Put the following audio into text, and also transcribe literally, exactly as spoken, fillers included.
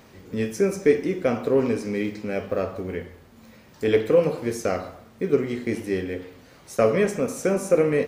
медицинской и контрольно-измерительной аппаратуре, электронных весах и других изделиях, совместно с сенсорами